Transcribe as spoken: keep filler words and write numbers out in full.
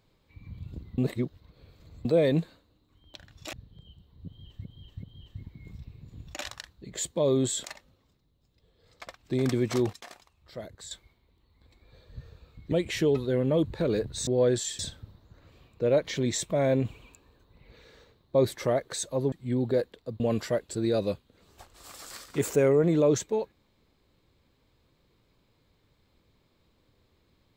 Then expose the individual tracks. Make sure that there are no pellets otherwise that actually span both tracks, otherwise you will get one track to the other. If there are any low spots,